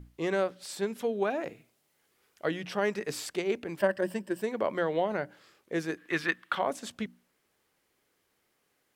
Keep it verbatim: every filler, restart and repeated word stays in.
in a sinful way? Are you trying to escape? In fact, I think the thing about marijuana is it is it causes people